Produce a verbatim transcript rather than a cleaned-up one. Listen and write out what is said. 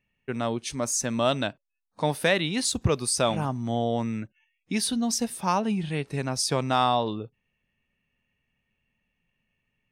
na última semana. Confere isso, produção. Ramon, isso não se fala em rede nacional.